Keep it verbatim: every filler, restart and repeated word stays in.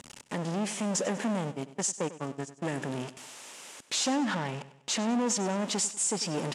and leave things open-ended for stakeholders globally. Shanghai, China's largest city and